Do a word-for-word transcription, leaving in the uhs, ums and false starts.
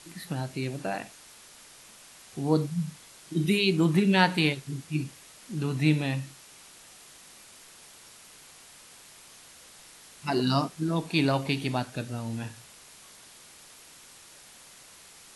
किसमें आती है पता है? वो दूधी दूधी में आती है, दूधी। दूधी में। हाँ, लौ, लौकी लौकी की बात कर रहा हूँ मैं।